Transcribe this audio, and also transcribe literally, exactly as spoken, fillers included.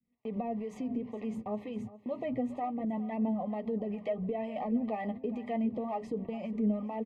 Baguio City Police Office. Nupay kasta manamna mga umado dagiti agbiyahe alugan iti kanitong agsubling iti normal